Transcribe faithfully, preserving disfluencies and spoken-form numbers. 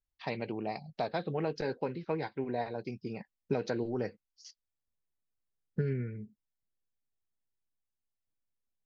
ใครมาดูแลแต่ถ้าสมมติเราเจอคนที่เขาอยากดูแลเราจริงๆอ่ะเราจะรู้เลยอืม